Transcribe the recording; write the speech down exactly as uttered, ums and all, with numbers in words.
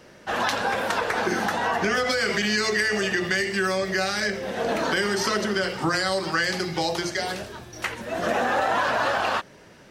You ever play a video game where you can make your own guy? They always start you with that brown random ball. This guy.